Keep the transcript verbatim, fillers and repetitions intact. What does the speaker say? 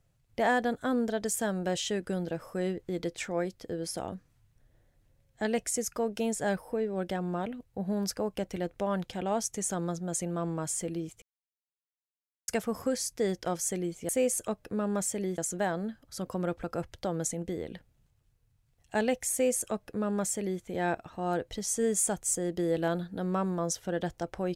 Det är den andra december tjugohundrasju i Detroit, U S A. Alexis Goggins är sju år gammal och hon ska åka till ett barnkalas tillsammans med sin mamma Celicia. Hon ska få skjuts dit av Celicias och mamma Celicias vän som kommer att plocka upp dem med sin bil. Alexis och mamma Celicia har precis satt sig i bilen när mammans före detta pojk